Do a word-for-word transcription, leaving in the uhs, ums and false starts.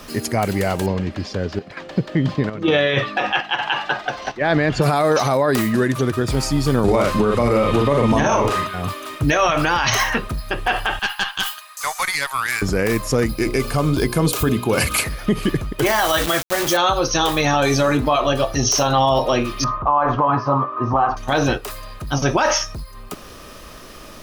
it's got to be abalone if he says it. You know. Yeah. Yeah. Yeah, man. So how are how are you? You ready for the Christmas season or what? We're about a we're about a month no. out right now. No, I'm not. Nobody ever is, eh? It's like it, it comes it comes pretty quick. Yeah, like my friend John was telling me how he's already bought like his son all like just, oh I just bought my son his last present. I was like, what?